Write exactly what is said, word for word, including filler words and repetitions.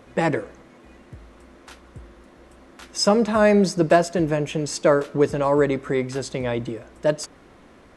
better. Sometimes the best inventions start with an already pre-existing idea. That's